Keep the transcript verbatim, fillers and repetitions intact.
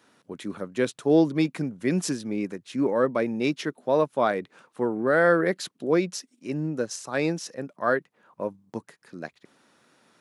What you have just told me convinces me that you are by nature qualified for rare exploits in the science and art of book collecting.